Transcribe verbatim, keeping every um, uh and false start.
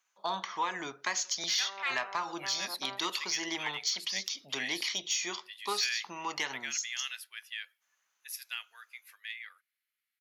emploie le pastiche, la parodie et d'autres éléments typiques de l'écriture postmoderniste.